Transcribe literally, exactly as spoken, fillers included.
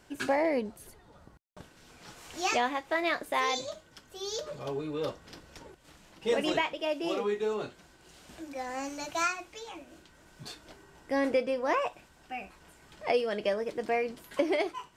These birds. Yep. Y'all have fun outside. See? See? Oh, we will. Kinsley, what are you about to go do? What are we doing? I'm going to go birds. Going to do what? Birds. Oh, you want to go look at the birds?